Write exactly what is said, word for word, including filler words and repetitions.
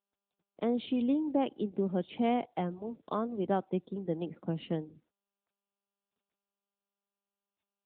And she leaned back into her chair and moved on without taking the next question.